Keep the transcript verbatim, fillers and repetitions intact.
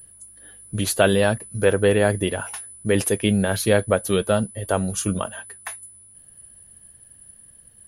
Biztanleak berbereak dira, beltzekin nahasiak batzuetan eta musulmanak.